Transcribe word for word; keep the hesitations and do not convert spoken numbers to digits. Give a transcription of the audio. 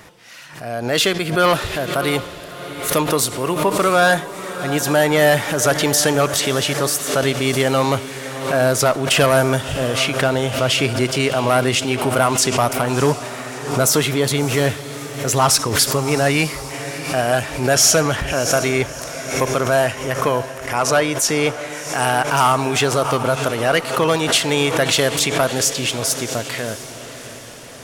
Ne, že bych byl tady v tomto sboru poprvé, nicméně zatím jsem měl příležitost tady být jenom za účelem šikany vašich dětí a mládežníků v rámci Pathfinderu, na což věřím, že s láskou vzpomínají. Dnes jsem tady poprvé jako kázající a může za to bratr Jarek Koloničný, takže případné stížnosti pak